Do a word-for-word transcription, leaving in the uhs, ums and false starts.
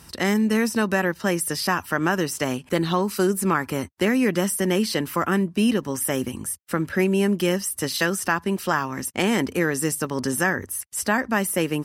And there's no better place to shop for Mother's Day than Whole Foods Market. They're your destination for unbeatable savings, from premium gifts to show-stopping flowers and irresistible desserts. Start by saving